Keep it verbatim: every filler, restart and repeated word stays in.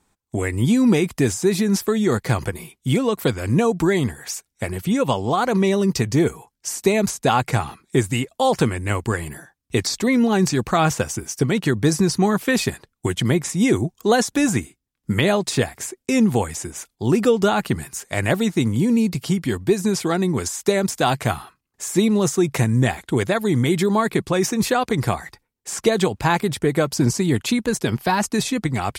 When you make decisions for your company, you look for the no-brainers. And if you have a lot of mailing to do, Stamps dot com is the ultimate no-brainer. It streamlines your processes to make your business more efficient, which makes you less busy. Mail checks, invoices, legal documents, and everything you need to keep your business running with Stamps dot com. Seamlessly connect with every major marketplace and shopping cart. Schedule package pickups and see your cheapest and fastest shipping options